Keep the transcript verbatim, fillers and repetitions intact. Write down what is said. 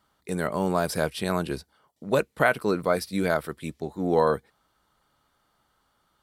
in their own lives have challenges. What practical advice do you have for people who are